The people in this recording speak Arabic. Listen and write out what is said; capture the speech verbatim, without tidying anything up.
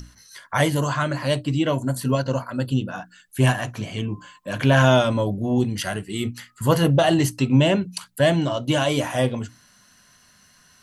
عايز اروح اعمل حاجات كتيره، وفي نفس الوقت اروح اماكن يبقى فيها اكل حلو، اكلها موجود، مش عارف ايه. في فتره بقى الاستجمام، فاهم، نقضيها اي حاجه، مش